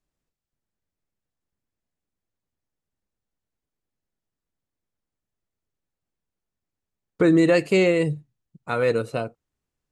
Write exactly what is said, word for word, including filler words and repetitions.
Pues mira que, a ver, o sea,